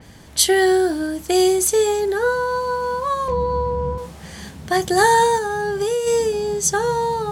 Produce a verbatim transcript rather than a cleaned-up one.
Truth isn't all, but love is all.